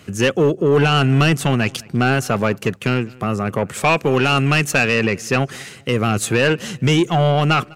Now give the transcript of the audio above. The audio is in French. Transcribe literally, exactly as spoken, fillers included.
Il disait au, au lendemain de son acquittement, ça va être quelqu'un, je pense, encore plus fort, puis au lendemain de sa réélection éventuelle. Mais on en